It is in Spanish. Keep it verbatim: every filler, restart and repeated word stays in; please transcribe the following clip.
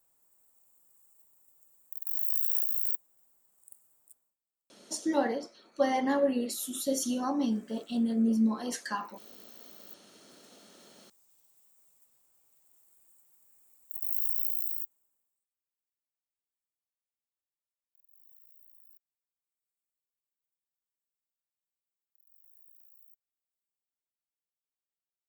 Las flores pueden abrir sucesivamente en el mismo escapo.